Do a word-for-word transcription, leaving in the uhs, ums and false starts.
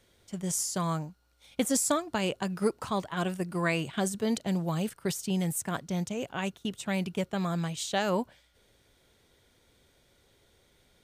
to this song. It's a song by a group called Out of the Gray, husband and wife, Christine and Scott Dente. I keep trying to get them on my show.